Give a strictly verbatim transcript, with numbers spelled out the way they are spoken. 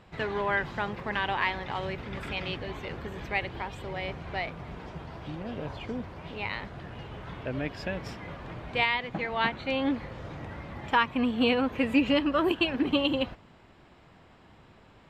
The roar from Coronado Island all the way from the San Diego Zoo because it's right across the way, but... Yeah, that's true. Yeah. That makes sense. Dad, if you're watching, talking to you because you didn't believe me.